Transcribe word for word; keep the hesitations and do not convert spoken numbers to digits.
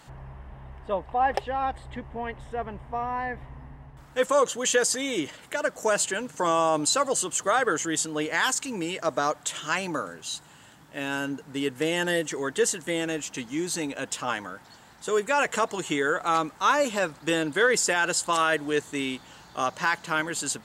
So five shots, two point seven five. Hey folks, Wish S E. Got a question from several subscribers recently asking me about timers and the advantage or disadvantage to using a timer. So we've got a couple here. Um, I have been very satisfied with the uh, pack timers as a